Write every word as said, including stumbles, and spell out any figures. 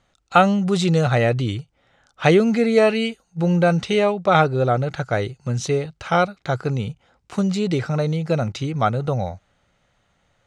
आं बुजिनो हायादि हायुंगिरियारि बुंदान्थेयाव बाहागो लानो थाखाय मोनसे थार थाखोनि फुन्जि दैखांनायनि गोनांथि मानो दङ।